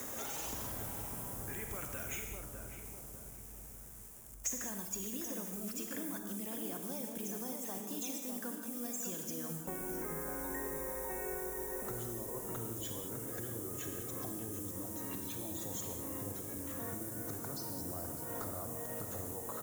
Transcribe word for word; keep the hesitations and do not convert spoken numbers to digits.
Репортаж. С экранов телевизоров муфтий Крыма Эмирали Аблаев призывает соотечественников к милосердию. Каждый народ, каждый человек, в первую очередь, он должен знать, для чего он сошел в этот мир. Мы прекрасно знаем Коран, это рог